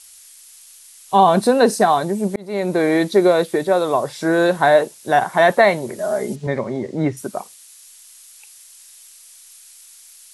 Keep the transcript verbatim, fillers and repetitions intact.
哦，真的像，就是毕竟对于这个学校的老师还来还来带你的那种意意思吧。